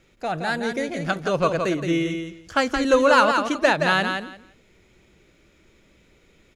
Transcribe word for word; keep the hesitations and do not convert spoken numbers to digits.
ก่อนหน้านี้ก็เห็นทำตัวปกติดีใครจะรู้ล่ะว่าเขาคิดแบบนั้น